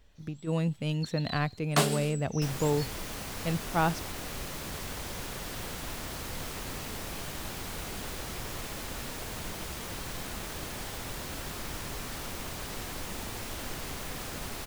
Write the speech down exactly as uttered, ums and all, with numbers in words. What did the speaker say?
be doing things and acting in a way that we both can prosper.